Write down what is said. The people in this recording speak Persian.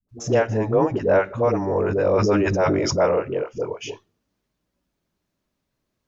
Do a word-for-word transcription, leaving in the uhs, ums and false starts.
مسگرد هنگامی که در کار مورد آزار یا تبعیض قرار گرفته باشیم.